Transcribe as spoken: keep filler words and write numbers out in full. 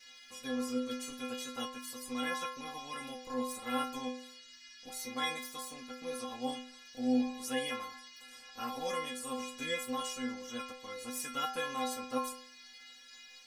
Де ви звикли чути та читати в соцмережах, ми говоримо про зраду у сімейних стосунках, ну і загалом у взаєминах. А говоримо, як завжди, з нашою вже такою засідатою нашим та